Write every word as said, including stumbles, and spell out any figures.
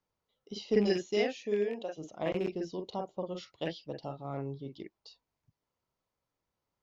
Ich finde es sehr schön, dass es einige so tapfere Sprechveteranen hier gibt.